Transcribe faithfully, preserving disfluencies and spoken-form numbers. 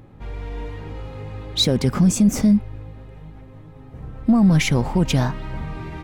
守着空心村，默默守护着